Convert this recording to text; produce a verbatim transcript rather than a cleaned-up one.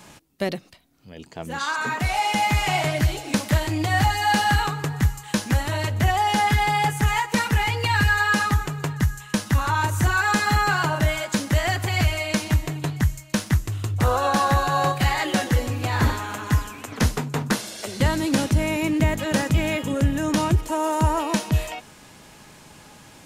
በደንብ መልካም ነሽ